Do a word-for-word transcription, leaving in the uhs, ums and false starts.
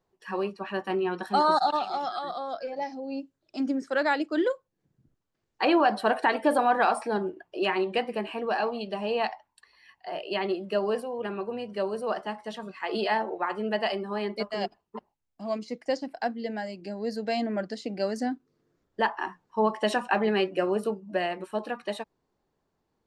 اتهويت واحدة تانية ودخلت اه اه اه السجن. اه اه يا لهوي، انتي متفرجة عليه كله؟ ايوه اتفرجت عليه كذا مرة اصلا، يعني بجد كان حلو قوي. ده هي آه، يعني اتجوزوا، ولما جم يتجوزوا وقتها اكتشف الحقيقة، وبعدين بدأ ان هو ايه ينتقم. ده؟ هو مش اكتشف قبل ما يتجوزوا باين ومرضاش يتجوزها؟ لا، هو اكتشف قبل ما يتجوزوا ب- بفترة، اكتشف